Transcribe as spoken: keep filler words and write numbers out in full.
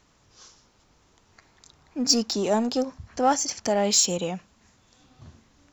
дикий ангел двадцать вторая серия